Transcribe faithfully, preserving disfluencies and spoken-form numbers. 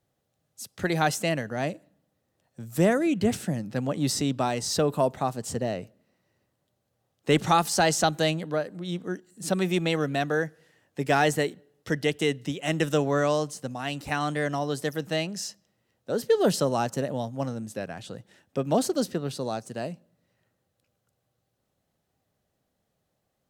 It's a pretty high standard, right? Very different than what you see by so-called prophets today. They prophesy something. Some of you may remember the guys that predicted the end of the world, the Mayan calendar, and all those different things. Those people are still alive today. Well, one of them is dead, actually. But most of those people are still alive today.